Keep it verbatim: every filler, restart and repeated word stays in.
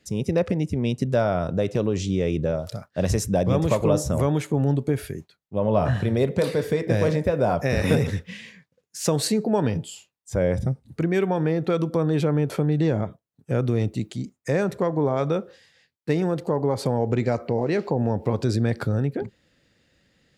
Ciente, independentemente da, da etiologia e da, tá. da necessidade vamos de anticoagulação. Pro, vamos para o mundo perfeito. Vamos lá. Primeiro pelo perfeito, depois é, a gente adapta. É. São cinco momentos. Certo. O primeiro momento é do planejamento familiar. É a doente que é anticoagulada, tem uma anticoagulação obrigatória, como uma prótese mecânica,